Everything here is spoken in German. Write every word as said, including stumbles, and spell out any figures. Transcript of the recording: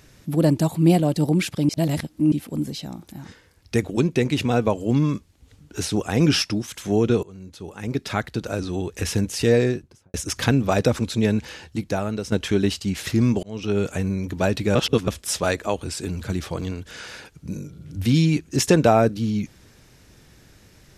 wo dann doch mehr Leute rumspringen, da relativ unsicher. Ja. Der Grund, denke ich mal, warum es so eingestuft wurde und so eingetaktet, also essentiell, das heißt, es kann weiter funktionieren, liegt daran, dass natürlich die Filmbranche ein gewaltiger Wirtschaftszweig auch ist in Kalifornien. Wie ist denn da die